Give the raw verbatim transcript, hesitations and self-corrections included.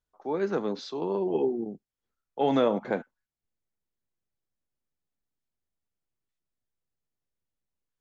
Coisa avançou ou, ou não, cara?